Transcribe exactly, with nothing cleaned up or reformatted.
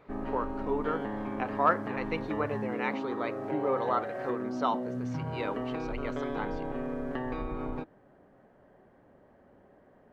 for a coder at heart, and I think he went in there and actually like rewrote a lot of the code himself as the C E O, which is, I guess, sometimes you